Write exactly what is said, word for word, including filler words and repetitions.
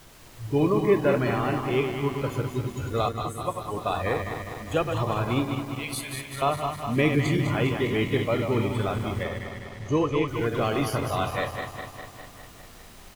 दोनों के दरमियान एक पुरतसद्दुक झगड़ा उस वक्त होता है जब भवानी मेघजी भाई के बेटे पर गोली चलाती है जो एक रजाड़ी सरदार है।